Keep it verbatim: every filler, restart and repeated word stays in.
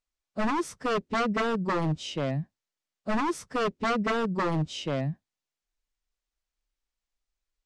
Русская пегая гончая. Русская пегая гончая.